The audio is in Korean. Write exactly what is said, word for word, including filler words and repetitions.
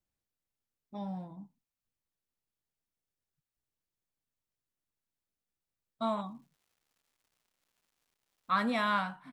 어, 어. 아니야.